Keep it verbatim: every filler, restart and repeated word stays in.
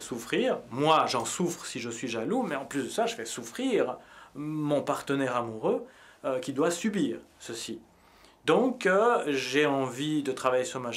souffrir. Moi, j'en souffre si je suis jaloux, mais en plus de ça, je fais souffrir mon partenaire amoureux euh, qui doit subir ceci. Donc, euh, j'ai envie de travailler sur ma